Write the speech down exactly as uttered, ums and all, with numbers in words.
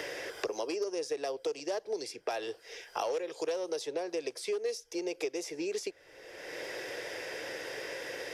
Promovido desde la autoridad municipal, ahora el Jurado Nacional de Elecciones tiene que decidir si